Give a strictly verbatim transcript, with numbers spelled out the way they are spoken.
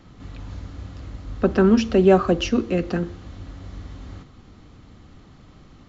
потому что я хочу это